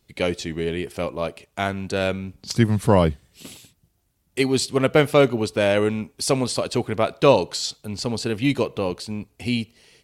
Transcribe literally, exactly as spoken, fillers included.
go-to, really, it felt like. And um, Stephen Fry. It was when Ben Fogle was there and someone started talking about dogs and someone said, have you got dogs? And he